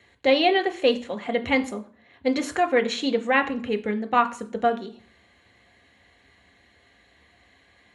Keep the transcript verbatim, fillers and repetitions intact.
Diana the Faithful had a pencil and discovered a sheet of wrapping paper in the box of the buggy.